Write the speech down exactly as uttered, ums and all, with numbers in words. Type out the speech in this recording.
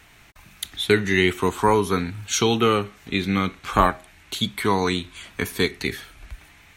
Surgery for frozen shoulder is not particularly effective.